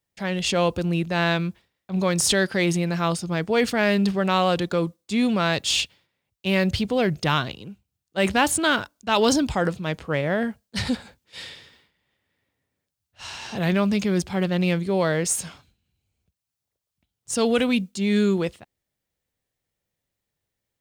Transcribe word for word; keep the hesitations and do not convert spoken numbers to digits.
trying to show up and lead them. I'm going stir crazy in the house with my boyfriend. We're not allowed to go do much and people are dying. Like that's not, that wasn't part of my prayer. And I don't think it was part of any of yours. So what do we do with that?